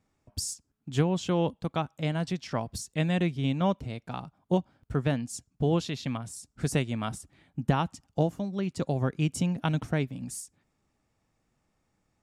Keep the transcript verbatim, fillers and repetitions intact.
上昇とか energy drops エネルギーの低下を prevents 防止します防ぎます that often lead to overeating and cravings